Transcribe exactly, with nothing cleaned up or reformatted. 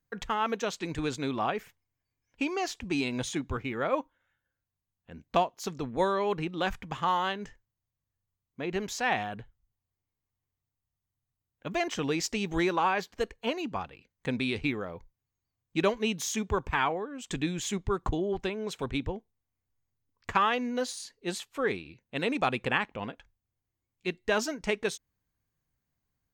time adjusting to his new life. He missed being a superhero, and thoughts of the world he'd left behind made him sad. Eventually, Steve realized that anybody can be a hero. You don't need superpowers to do super cool things for people. Kindness is free, and anybody can act on it. It doesn't take a